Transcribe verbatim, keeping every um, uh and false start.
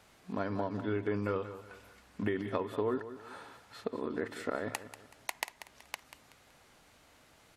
my mom did it in the daily household. So let's try.